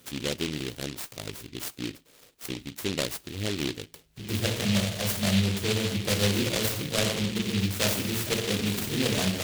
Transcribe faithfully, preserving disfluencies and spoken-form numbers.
die ja den Lehrern Streiche gespielt, so wie zum Beispiel Herr Ledet. Ich habe dann erstmal nur so die Batterie ausgebaut und in die Klasse gesteckt und die Brille